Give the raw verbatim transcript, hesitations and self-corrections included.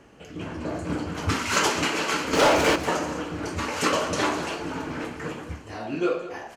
Now look at